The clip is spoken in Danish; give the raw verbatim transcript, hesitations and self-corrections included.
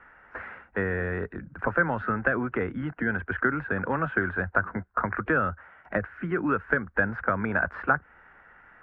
Øh, for fem år siden, der udgav I, Dyrenes Beskyttelse, en undersøgelse, der konkluderede, at fire ud af fem danskere mener, at slagt